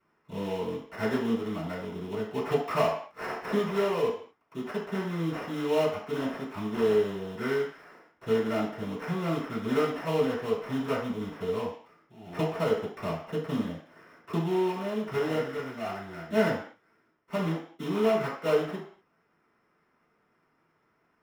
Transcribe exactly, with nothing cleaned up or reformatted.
어, 자제분들을 만나고 그러고 했고, 조카, 심지어 그 최태민 씨와 박근혜 씨 관계를 저희들한테 뭐 청량술 뭐 이런 차원에서 진술하신 분이 있어요. 어. 조카예요, 조카, 최태민의. 그분은 저희가 그전에도 아는 게 아니에요. 네. 한 육 년 가까이